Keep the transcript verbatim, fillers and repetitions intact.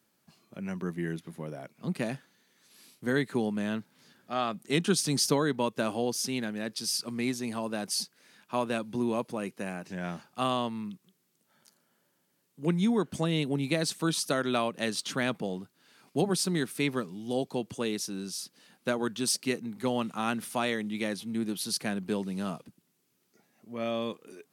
a number of years before that. Okay. Very cool, man. Uh, interesting story about that whole scene. I mean, that's just amazing how that's how that blew up like that. Yeah. Um, when you were playing, when you guys first started out as Trampled, what were some of your favorite local places that were just getting going on fire and you guys knew this was kind of building up? Well,